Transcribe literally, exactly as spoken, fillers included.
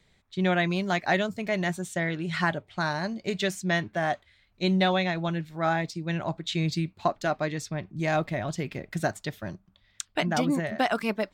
Do you know what I mean? Like, I don't think I necessarily had a plan. It just meant that in knowing I wanted variety, when an opportunity popped up, I just went, yeah, okay, I'll take it because that's different. But and that was it. But okay, but